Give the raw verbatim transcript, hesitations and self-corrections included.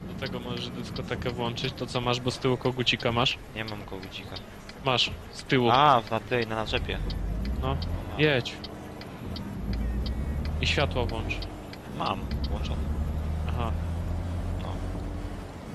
Do tego możesz dyskotekę włączyć, to co masz, bo z tyłu kogucika masz? Nie mam kogucika. Masz, z tyłu. A, na tej, na naczepie. No, jedź. I światło włącz. Mam, włączone. Aha.